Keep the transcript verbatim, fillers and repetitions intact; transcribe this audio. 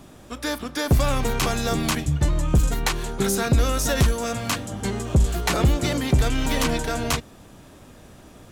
No te, no te farm palambi, cause I know say you want me. Come give me, come give me, come give me.